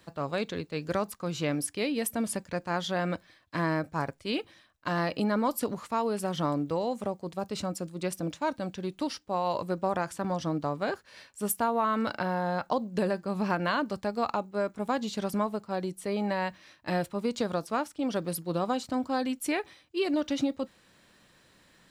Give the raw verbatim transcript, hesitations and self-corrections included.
czyli tej grodzko-ziemskiej. Jestem sekretarzem partii. I na mocy uchwały zarządu w roku dwa tysiące dwudziestym czwartym, czyli tuż po wyborach samorządowych, zostałam oddelegowana do tego, aby prowadzić rozmowy koalicyjne w powiecie wrocławskim, żeby zbudować tą koalicję i jednocześnie pod